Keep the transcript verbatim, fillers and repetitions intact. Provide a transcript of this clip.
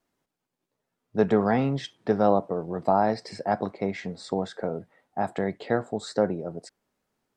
The deranged developer revised his application's source code after a careful study of its